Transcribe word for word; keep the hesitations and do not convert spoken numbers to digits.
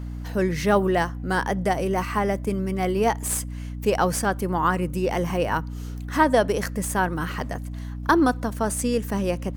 الجولة ما أدى إلى حالة من اليأس في أوساط معارضي الهيئة. هذا باختصار ما حدث، أما التفاصيل فهي كتالي.